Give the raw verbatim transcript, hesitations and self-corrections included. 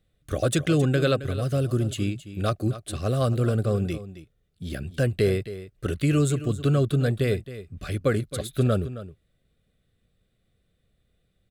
ప్రాజెక్ట్లో ఉండగల ప్రమాదాల గురించి నాకు చాలా ఆందోళనగా ఉంది. ఎంతంటే, ప్రతిరోజూ పొద్దున్న అవుతుందంటే భయపడి చస్తున్నాను.